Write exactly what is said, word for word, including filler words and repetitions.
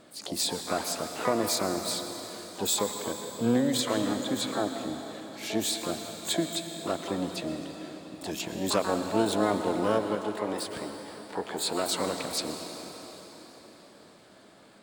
ce qui surpasse la connaissance, de sorte que nous soyons tous remplis jusqu'à toute la plénitude de Dieu. Nous avons besoin de l'œuvre de ton esprit pour que cela soit le cas.